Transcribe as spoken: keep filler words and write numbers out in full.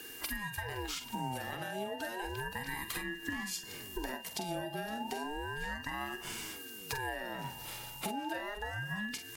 Jnana yoga, bhakti yoga,